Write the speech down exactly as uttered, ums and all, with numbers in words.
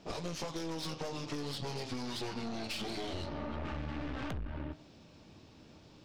I've been fucking hoes and popping pills, but I feel it's like a roach.